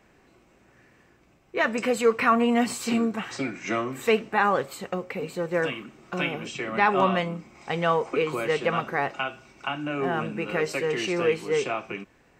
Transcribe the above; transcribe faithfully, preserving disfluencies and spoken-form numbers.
Yeah, because you're counting the same Senator Jones. Fake ballots. Okay, so they're thank you, thank uh, you, Mister Chairman. That woman um, I know is question. the Democrat. I, I, I know um, because uh, she was, was shopping.